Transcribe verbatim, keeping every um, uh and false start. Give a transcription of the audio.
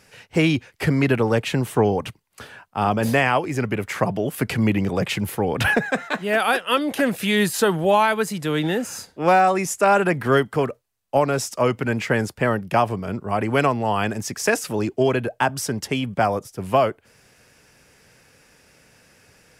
He committed election fraud. Um, and now he's in a bit of trouble for committing election fraud. yeah, I, I'm confused. So why was he doing this? Well, he started a group called Honest, Open and Transparent Government, right? He went online and successfully ordered absentee ballots to vote.